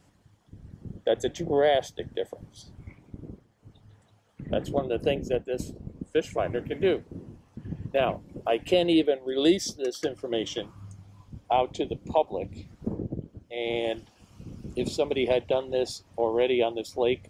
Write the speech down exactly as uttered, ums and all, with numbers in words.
That's a drastic difference. That's one of the things that this fish finder can do. Now, I can even release this information out to the public, and if somebody had done this already on this lake,